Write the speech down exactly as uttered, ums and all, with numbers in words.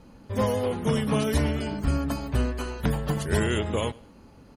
vui mấy